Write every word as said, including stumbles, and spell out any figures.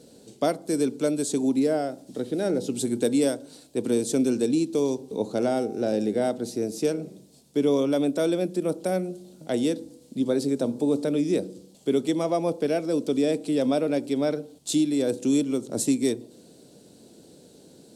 parte del Plan de Seguridad Regional, la Subsecretaría de Prevención del Delito, ojalá la delegada presidencial, pero lamentablemente no están ayer y parece que tampoco están hoy día. Pero ¿qué más vamos a esperar de autoridades que llamaron a quemar Chile y a destruirlo? Así que